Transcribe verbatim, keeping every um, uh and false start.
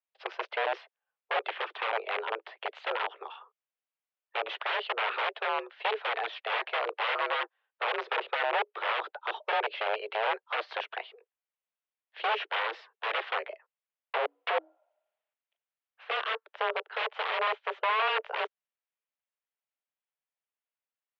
Subsistenz und die fünftage Ehrenamt gibt es dann auch noch. Ein Gespräch über Haltung, Vielfalt als Stärke und darüber, warum es manchmal Mut braucht, auch unbequeme Ideen auszusprechen. Viel Spaß bei der Folge. Vorab zum Kreuzeinlass des Monats aus